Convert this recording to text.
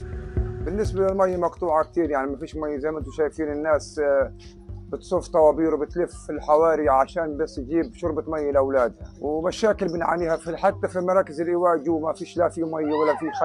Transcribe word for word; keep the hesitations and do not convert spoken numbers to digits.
بالنسبه للمي مقطوعه كثير، يعني ما فيش مي زي ما انتم شايفين. الناس بتصف طوابير وبتلف في الحواري عشان بس تجيب شربة مي لاولادها، ومشاكل بنعانيها في حتى في مراكز الايواء جو ما فيش لا في مي ولا في